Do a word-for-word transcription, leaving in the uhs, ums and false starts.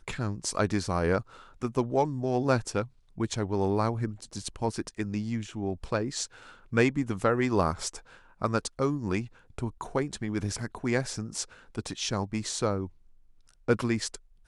counts I desire that the one more letter, which I will allow him to deposit in the usual place, may be the very last, and that only to acquaint me with his acquiescence that it shall be so. At least,